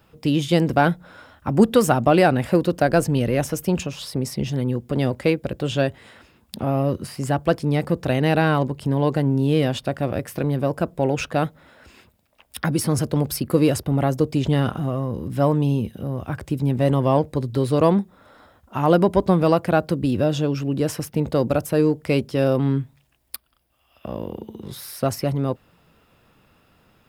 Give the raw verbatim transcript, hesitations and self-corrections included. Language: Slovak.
týždeň, dva. A buď to zabalia a nechajú to tak a zmieria sa s tým, čo si myslím, že není úplne OK, pretože uh, si zaplatiť nejakého trénera alebo kinológa nie je až taká extrémne veľká položka, aby som sa tomu psíkovi aspoň raz do týždňa uh, veľmi uh, aktívne venoval pod dozorom. Alebo potom veľakrát to býva, že už ľudia sa s týmto obracajú, keď um, uh, zasiahneme